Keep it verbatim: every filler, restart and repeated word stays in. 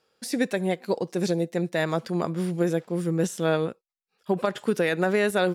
Musí být tak nějak jako otevřený těm tématům, aby vůbec jako vymyslel houpačku, to je jedna věc, ale